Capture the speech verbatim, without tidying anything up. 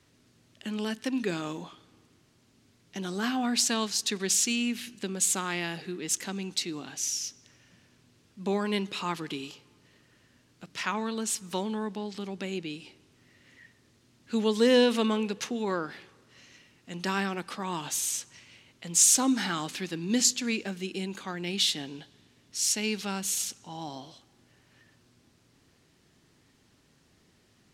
and let them go and allow ourselves to receive the Messiah who is coming to us, born in poverty, a powerless, vulnerable little baby who will live among the poor and die on a cross, and somehow, through the mystery of the incarnation, save us all.